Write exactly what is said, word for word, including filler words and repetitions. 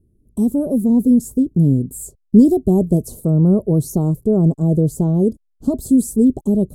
Ever-evolving sleep needs. Need a bed that's firmer or softer on either side? Helps you sleep at a